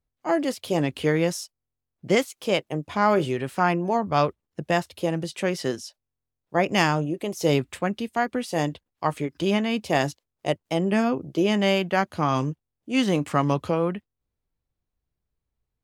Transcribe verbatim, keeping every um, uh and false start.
or just canna curious, this kit empowers you to find more about the best cannabis choices. Right now, you can save twenty-five percent off your D N A test at endo d n a dot com using promo code